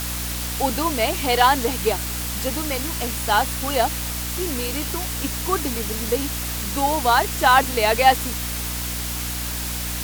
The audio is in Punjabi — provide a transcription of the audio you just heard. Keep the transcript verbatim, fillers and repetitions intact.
ਉਦੋਂ ਮੈਂ ਹੈਰਾਨ ਰਹਿ ਗਿਆ ਜਦੋਂ ਮੈਨੂੰ ਅਹਿਸਾਸ ਹੋਇਆ ਕੀ ਮੇਰੇ ਤੋਂ ਇੱਕੋ ਡਿਲੀਵਰੀ ਲਈ ਦੋ ਵਾਰ ਚਾਰਜ ਲਿਆ ਗਿਆ ਸੀ।